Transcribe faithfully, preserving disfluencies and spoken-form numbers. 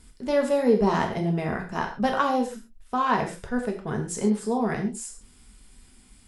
They're very bad in America, but I've five perfect ones in Florence.